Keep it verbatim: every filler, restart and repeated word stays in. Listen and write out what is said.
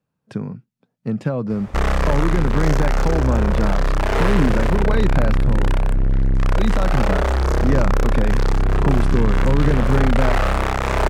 to them and tell them, oh, we're going to bring back coal mining jobs. Please, like, we're way past coal. What are you talking about? Yeah, okay, cool story. Oh, we're going to bring back